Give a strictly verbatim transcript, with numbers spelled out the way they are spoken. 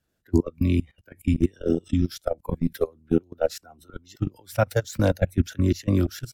tygodni taki już całkowity odbiór uda się nam zrobić. Ostateczne takie przeniesienie już jest